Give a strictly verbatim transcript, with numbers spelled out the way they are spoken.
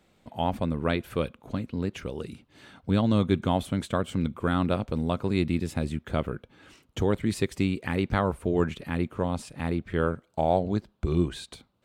off on the right foot, quite literally. We all know a good golf swing starts from the ground up, and luckily Adidas has you covered. Tour three sixty, Adi Power Forged, Adi Cross, Adi Pure, all with Boost.